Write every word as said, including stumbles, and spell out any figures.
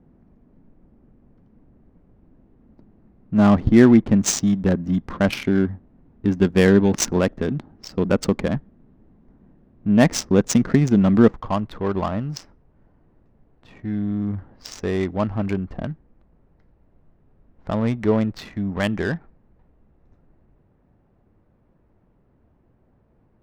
Now here we can see that the pressure is the variable selected, so that's okay. Next, let's increase the number of contour lines to, say, one hundred ten. Finally, go into render.